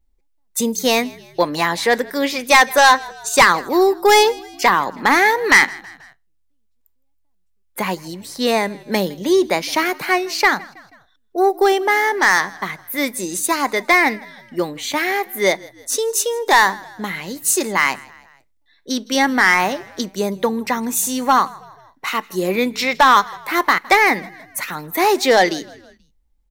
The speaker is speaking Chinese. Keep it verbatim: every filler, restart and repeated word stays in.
今天我们要说的故事叫做《小乌龟找妈妈》。在一片美丽的沙滩上，乌龟妈妈把自己下的蛋用沙子轻轻地埋起来，一边埋一边东张西望，怕别人知道她把蛋藏在这里。